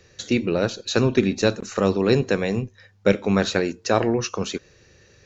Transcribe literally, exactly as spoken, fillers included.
comestibles s'han utilitzat fraudulentament per comercialitzar-los com si